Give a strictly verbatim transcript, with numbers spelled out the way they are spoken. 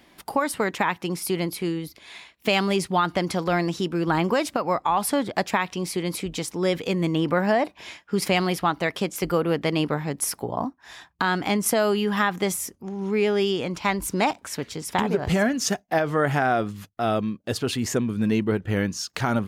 Of course, we're attracting students whose families want them to learn the Hebrew language, but we're also attracting students who just live in the neighborhood, whose families want their kids to go to the neighborhood school. Um, and so you have this really intense mix, which is fabulous. Do the parents ever have, um, especially some of the neighborhood parents, kind of